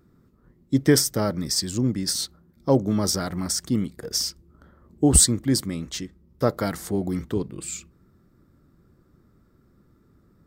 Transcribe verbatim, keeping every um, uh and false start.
e testar nesses zumbis algumas armas químicas, ou simplesmente tacar fogo em todos.